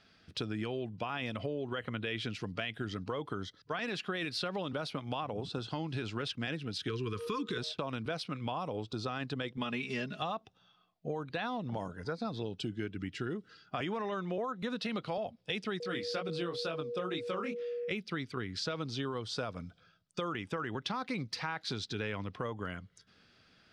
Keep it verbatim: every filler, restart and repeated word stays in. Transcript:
to the old buy and hold recommendations from bankers and brokers, Brian has created several investment models, has honed his risk management skills with a focus on investment models designed to make money in up or down markets. That sounds a little too good to be true. Uh, you want to learn more? Give the team a call. eight three three, seven oh seven, three oh three oh, eight three three, seven oh seven, three oh three oh. We're talking taxes today on the program.